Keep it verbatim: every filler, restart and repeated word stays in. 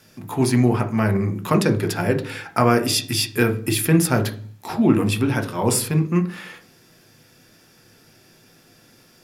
Cosimo hat meinen Content geteilt, aber ich, ich, äh, ich finde es halt cool und ich will halt rausfinden,